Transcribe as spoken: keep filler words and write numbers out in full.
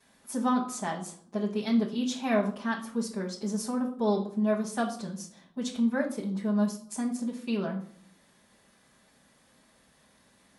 Savant says that at the end of each hair of a cat's whiskers is a sort of bulb of nervous substance which converts it into a most sensitive feeler.